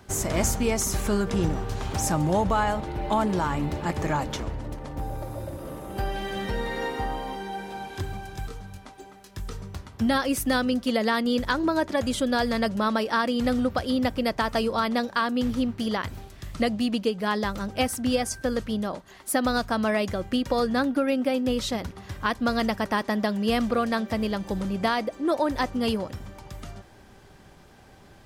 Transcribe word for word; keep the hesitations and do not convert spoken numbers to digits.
sa S B S Filipino, sa mobile, online at radyo. Nais naming kilalanin ang mga tradisyonal na nagmamay-ari ng lupain na kinatatayuan ng aming himpilan. Nagbibigay galang ang S B S Filipino sa mga Camaragal people ng Guringay Nation at mga nakatatandang miyembro ng kanilang komunidad noon at ngayon.